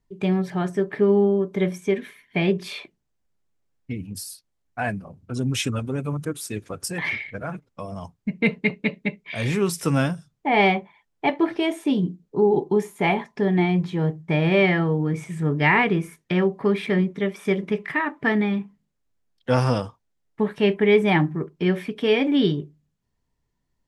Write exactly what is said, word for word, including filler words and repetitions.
E tem uns hostels que o travesseiro fede. Que isso. Ah, não. Fazer mochilão, eu vou levar uma terceira. Pode ser? Será? Ou não? É justo, né? É, é porque assim, o, o certo, né, de hotel, esses lugares, é o colchão e o travesseiro ter capa, né? Aham. Porque, por exemplo, eu fiquei ali.